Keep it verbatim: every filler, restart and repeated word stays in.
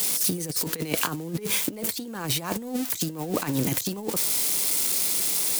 ze skupiny Amundi nepřijímá žádnou přímou ani nepřímou